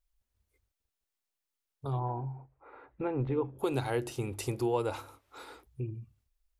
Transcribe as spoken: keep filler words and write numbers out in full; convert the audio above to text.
哦，那你这个混的还是挺挺多的。嗯